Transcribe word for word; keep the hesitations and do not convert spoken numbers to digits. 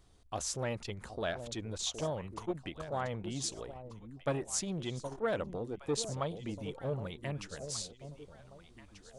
A slanting cleft in the stone could be climbed easily, but it seemed incredible that this might be the only entrance.